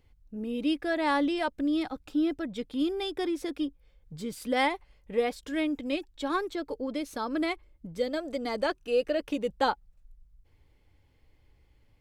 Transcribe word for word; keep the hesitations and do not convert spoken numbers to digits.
मेरी घरैआह्‌ली अपनियें अक्खियें पर जकीन नेईं करी सकी जिसलै रैस्टोरैंट ने चानचक्क उ'दे सामनै जनमदिनै दा केक रक्खी दित्ता।